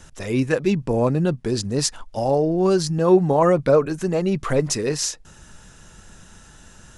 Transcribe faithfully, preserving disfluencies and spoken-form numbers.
They that be born in a business always know more about it than any prentice.